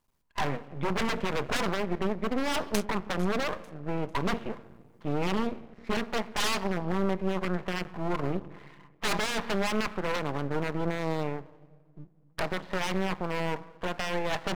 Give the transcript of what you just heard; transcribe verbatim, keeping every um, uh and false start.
A ver, yo por lo que recuerdo, yo tenía, yo tenía un compañero de colegio que él siempre estaba como muy metido con el tema del cubo Rubik, trató de enseñarnos, pero bueno, cuando uno tiene catorce años uno trata de hacer